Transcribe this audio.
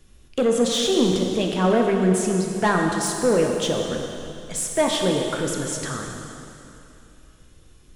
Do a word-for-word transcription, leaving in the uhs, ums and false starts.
It is a shame to think how everyone seems bound to spoil children, especially at Christmas time.